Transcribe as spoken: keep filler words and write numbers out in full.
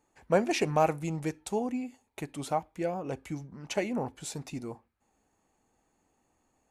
Ma invece Marvin Vettori, che tu sappia, l'hai più... cioè io non l'ho più sentito.